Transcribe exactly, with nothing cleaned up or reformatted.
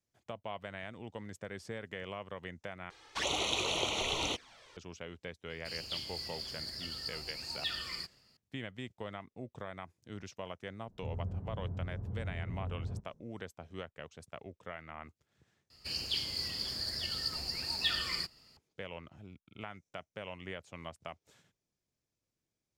tapaa Venäjän ulkoministeri Sergei Lavrovin tänään ja yhteistyöjärjestön kokouksen yhteydessä. Viime viikkoina Ukraina, Yhdysvallat ja NATO ovat varoittaneet Venäjän mahdollisesta uudesta hyökkäyksestä Ukrainaan. Pelon länttä, pelon lietsonnasta.